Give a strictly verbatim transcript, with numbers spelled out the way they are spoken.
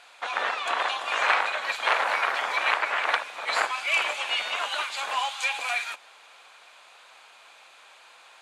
Is er maar één jongen die heel langzamerhand wegrijdt.